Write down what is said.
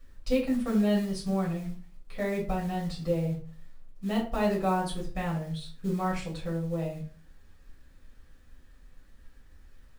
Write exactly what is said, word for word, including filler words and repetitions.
Taken from men this morning, carried by men today, met by the gods with banners, who marshaled her away.